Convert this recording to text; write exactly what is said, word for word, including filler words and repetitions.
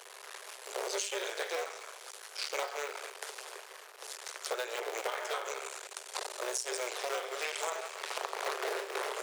Also schnell den Deckel schnappen, kann dann hier oben beiklappen. Und jetzt hier so ein cooler Bügel dran.